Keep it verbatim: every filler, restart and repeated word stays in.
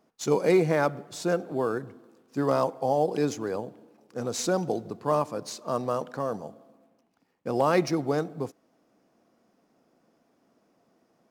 So Ahab sent word throughout all Israel and assembled the prophets on Mount Carmel. Elijah went before